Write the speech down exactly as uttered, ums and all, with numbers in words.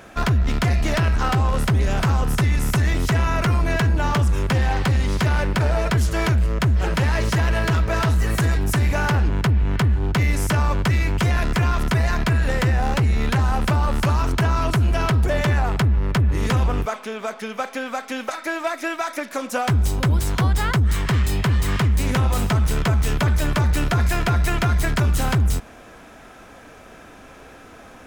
Die Decke aus, mir haut's die Sicherungen aus. Wär ich ein Möbelstück, dann wär ich eine Lampe aus den siebzigern. Die saugt die Kernkraftwerke leer, die Lava auf achttausend Ampere. Ich hab ein Wackel, Wackel, Wackel, Wackel, Wackel, Wackel, Wackel Kontakt. Fuß oder? Ich hab ein Wackel, Wackel, Wackel, Wackel, Wackel, Wackel, Wackel Kontakt.